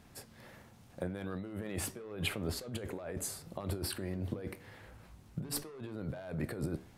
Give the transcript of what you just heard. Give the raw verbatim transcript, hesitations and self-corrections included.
and then remove any spillage from the subject lights onto the screen. Like, this spillage isn't bad because it,